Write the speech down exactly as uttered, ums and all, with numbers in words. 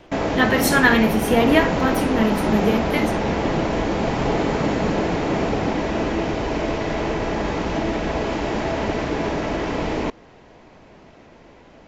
La persona beneficiària pot signar els projectes